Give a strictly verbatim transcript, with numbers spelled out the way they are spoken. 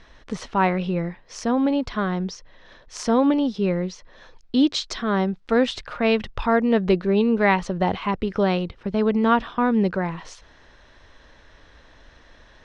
this fire here so many times, so many years, each time first craved pardon of the green grass of that happy glade, for they would not harm the grass.